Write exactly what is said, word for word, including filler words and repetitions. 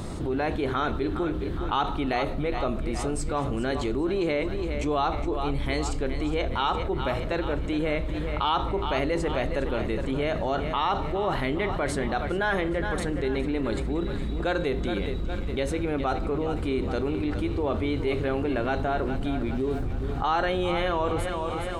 बोला कि हाँ बिल्कुल आपकी लाइफ में कंपटीशंस का होना ज़रूरी है, जो आपको इन्हेंस करती है, आपको बेहतर करती है, आपको पहले से बेहतर कर देती है और आपको हंड्रेड परसेंट अपना हंड्रेड परसेंट देने के लिए मजबूर कर देती है। जैसे कि मैं बात करूं कि तरुण गिल की, तो अभी देख रहे होंगे लगातार उनकी वीडियो आ रही हैं और